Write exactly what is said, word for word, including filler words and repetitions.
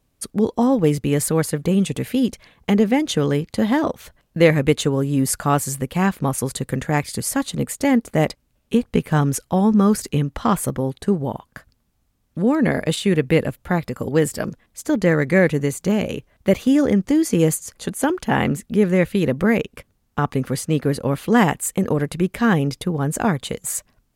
will always be a source of danger to feet and eventually to health. Their habitual use causes the calf muscles to contract to such an extent that it becomes almost impossible to walk. Warner eschewed a bit of practical wisdom, still de rigueur to this day, that heel enthusiasts should sometimes give their feet a break, opting for sneakers or flats in order to be kind to one's arches.